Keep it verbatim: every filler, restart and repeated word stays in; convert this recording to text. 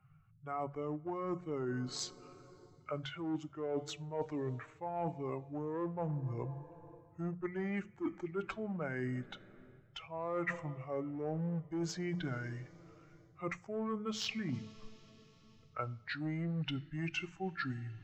Now there were those, and Hildegard's mother and father were among them, who believed that the little maid, tired from her long busy day, had fallen asleep and dreamed a beautiful dream.